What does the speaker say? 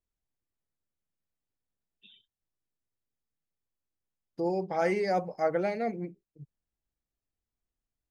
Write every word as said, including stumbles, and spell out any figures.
तो भाई अब अगला ना,